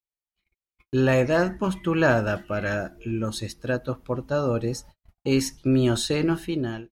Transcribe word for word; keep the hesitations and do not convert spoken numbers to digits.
La edad postulada para los estratos portadores es Mioceno final.